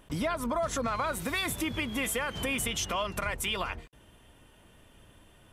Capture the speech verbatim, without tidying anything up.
Я сброшу на вас двести пятьдесят тысяч тонн тротила.